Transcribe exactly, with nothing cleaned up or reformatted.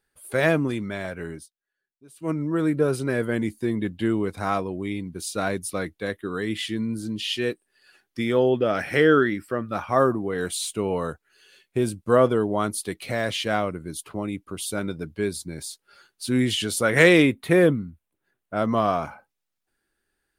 Family Matters. This one really doesn't have anything to do with Halloween besides like decorations and shit. The old uh, Harry from the hardware store, his brother wants to cash out of his twenty percent of the business. So he's just like, hey, Tim, I'm uh,